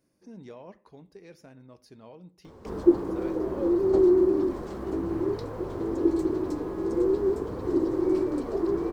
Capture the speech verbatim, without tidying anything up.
Im Jahr konnte er seinen nationalen Titel